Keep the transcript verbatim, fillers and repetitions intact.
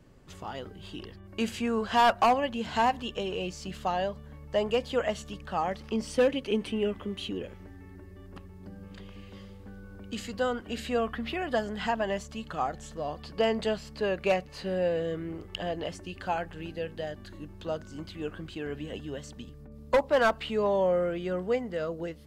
file here. If you have already have the A A C file, then get your S D card, insert it into your computer. If you don't, if your computer doesn't have an S D card slot, then just uh, get um, an S D card reader that plugs into your computer via U S B. Open up your your window with